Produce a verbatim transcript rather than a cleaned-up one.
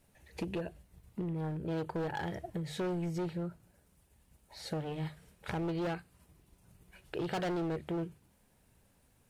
Tiga na nini kuya so easy sorry ya familia ikada ni metu